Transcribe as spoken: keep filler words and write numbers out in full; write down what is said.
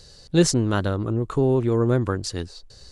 Listen, madam, and recall your remembrances.